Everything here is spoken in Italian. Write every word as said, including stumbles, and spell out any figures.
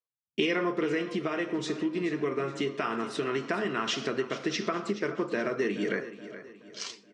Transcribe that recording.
Erano presenti varie consuetudini riguardanti età, nazionalità e nascita dei partecipanti per poter aderire.